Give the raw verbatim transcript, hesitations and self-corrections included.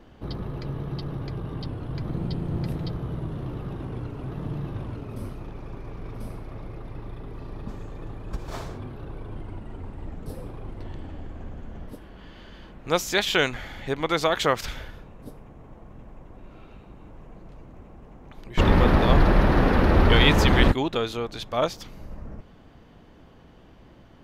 Das ist sehr schön. Hätten wir das auch geschafft. Wie stehen wir denn da? Ja, eh ziemlich gut, also das passt.